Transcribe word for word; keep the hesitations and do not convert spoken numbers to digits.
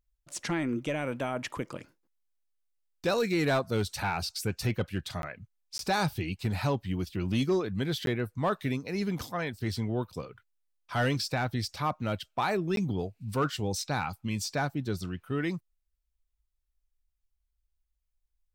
Let's try and get out of Dodge quickly. Delegate out those tasks that take up your time. Staffy can help you with your legal, administrative, marketing, and even client-facing workload. Hiring Staffy's top-notch bilingual virtual staff means Staffy does the recruiting,